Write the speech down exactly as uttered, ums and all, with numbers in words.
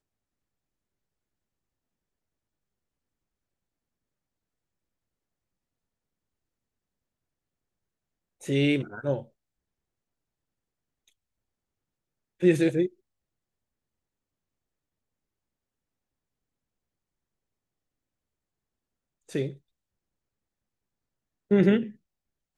Sí, mano. Sí, sí, sí. Sí. Ujú.